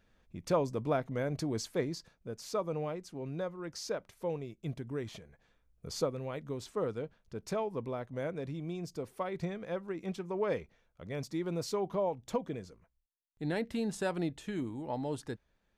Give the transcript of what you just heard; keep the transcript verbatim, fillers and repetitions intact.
He tells the black man to his face that Southern whites will never accept phony integration. The Southern white goes further to tell the black man that he means to fight him every inch of the way, against even the so-called tokenism. In nineteen seventy-two, almost a